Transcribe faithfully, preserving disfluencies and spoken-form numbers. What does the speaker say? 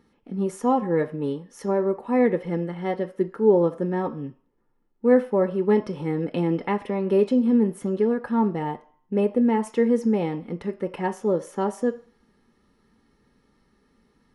And he sought her of me, so I required of him the head of the ghoul of the mountain. Wherefore he went to him, and, after engaging him in singular combat, made the master his man, and took the castle of Sasop